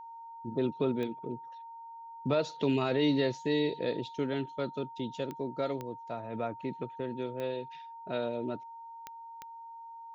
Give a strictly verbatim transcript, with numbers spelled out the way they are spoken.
बिल्कुल बिल्कुल। बस तुम्हारे ही जैसे स्टूडेंट पर तो टीचर को गर्व होता है, बाकी तो फिर जो है अ,